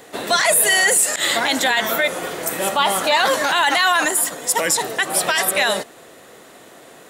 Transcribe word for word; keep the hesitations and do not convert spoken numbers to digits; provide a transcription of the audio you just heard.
Spices and dried fruit. Spice Girl? Oh, now I'm a Spice Girl. Spice Girl.